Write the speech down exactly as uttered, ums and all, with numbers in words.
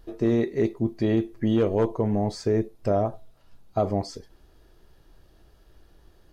Arrêter, écouter, puis recommencer à avancer.